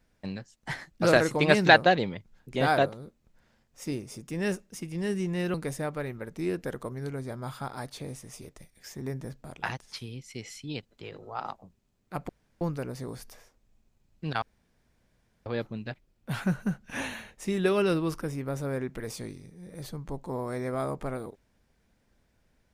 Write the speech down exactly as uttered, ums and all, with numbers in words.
¿Entiendes? O Lo sea, si tienes plata, recomiendo. dime. Si tienes plata, Claro. Sí, si tienes, si tienes dinero, aunque sea para invertir, te recomiendo los Yamaha H S siete. Excelentes parlantes. H S siete, wow. Apúntalo si gustas. No, lo voy a apuntar. Sí, luego los buscas y vas a ver el precio y es un poco elevado para